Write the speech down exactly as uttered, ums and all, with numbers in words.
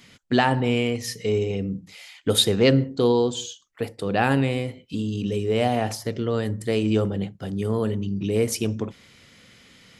planes, eh, los eventos, restaurantes, y la idea es hacerlo en tres idiomas, en español, en inglés y en portugués.